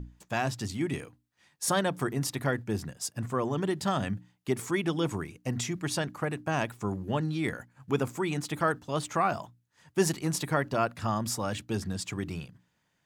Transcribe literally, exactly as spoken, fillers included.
fast as you do. Sign up for Instacart Business, and for a limited time, get free delivery and two percent credit back for one year with a free Instacart Plus trial. Visit instacart dot com slash business to redeem.